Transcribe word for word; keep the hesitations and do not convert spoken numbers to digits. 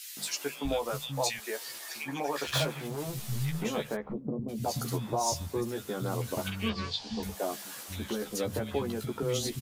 също мога да е опция. И мога да кажа, имаше някаква бабката от това, аз наистина няма да правя. Така, кой ни е тук